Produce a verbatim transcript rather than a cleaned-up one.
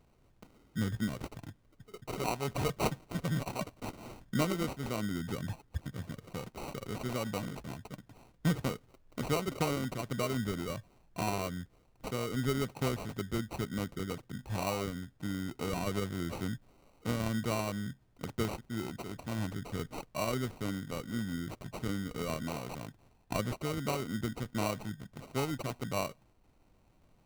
No, it's not. None of this is on the agenda. This is undone, this nonsense. It's on the call and talk about NVIDIA. Um, so NVIDIA, of course, is the big chip maker that's been powering the A I revolution. And, um, it's basically, it's, it's one hundred chips. All the things that you use to train your A I models on. I'll just tell you about it in big technology, but before we talk about